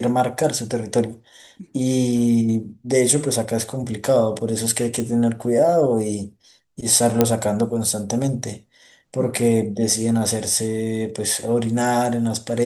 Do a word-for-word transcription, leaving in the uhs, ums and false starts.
marcar su territorio. Y de hecho, pues acá es complicado, por eso es que hay que tener cuidado y, y estarlo sacando constantemente, porque deciden hacerse, pues, orinar en las paredes